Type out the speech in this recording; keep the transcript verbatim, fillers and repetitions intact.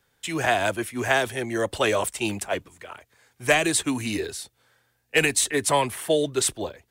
you have, if you have him, you're a playoff team type of guy. That is who he is. And it's it's on full display.